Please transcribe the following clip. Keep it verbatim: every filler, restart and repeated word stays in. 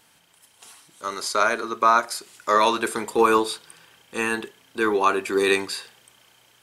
on the side of the box are all the different coils and their wattage ratings.